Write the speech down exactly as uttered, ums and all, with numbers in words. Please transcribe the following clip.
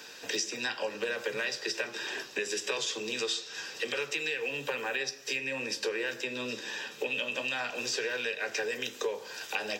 Cristina Olvera Peláez, que está desde Estados Unidos. En verdad tiene un palmarés, tiene un historial, tiene un, un, una, un historial académico